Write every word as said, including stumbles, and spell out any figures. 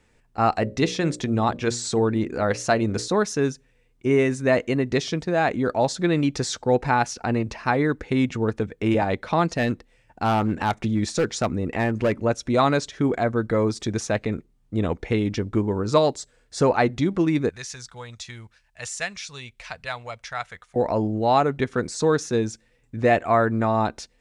uh, additions to not just sorting or citing the sources is that in addition to that, you're also going to need to scroll past an entire page worth of A I content um, after you search something. And like, let's be honest, whoever goes to the second, you know, page of Google results. So I do believe that this is going to essentially cut down web traffic for a lot of different sources that are not